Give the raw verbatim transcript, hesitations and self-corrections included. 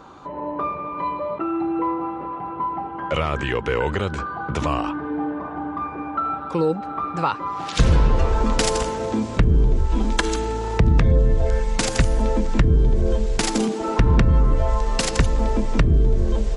Rádio Beograd dva. Klub dva.